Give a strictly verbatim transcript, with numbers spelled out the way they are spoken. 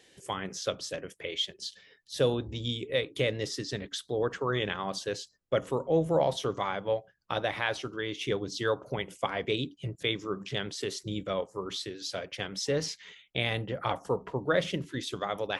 defined subset of patients. So the, again, this is an exploratory analysis, but for overall survival, uh, the hazard ratio was zero point five eight in favor of GemCis Nivo versus uh, GemCis. And uh, for progression-free survival, the